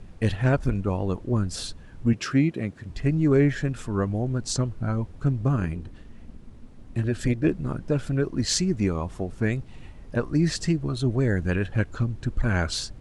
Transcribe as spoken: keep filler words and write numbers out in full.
It happened all at once. Retreat and continuation for a moment somehow combined. And if he did not definitely see the awful thing, at least he was aware that it had come to pass.